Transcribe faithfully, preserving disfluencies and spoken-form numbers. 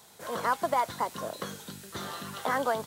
and alphabet pretzels. And I'm going